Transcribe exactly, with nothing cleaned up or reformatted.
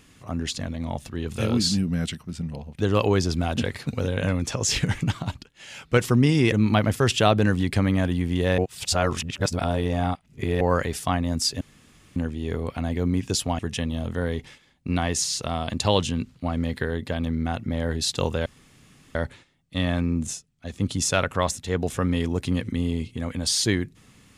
understanding all three of those. I always knew magic was involved. There always is magic, whether anyone tells you or not. But for me, my, my first job interview coming out of U V A, or a finance interview, and I go meet this wine in Virginia, a very nice, uh, intelligent winemaker, a guy named Matt Mayer, who's still there. And I think he sat across the table from me, looking at me, you know, in a suit,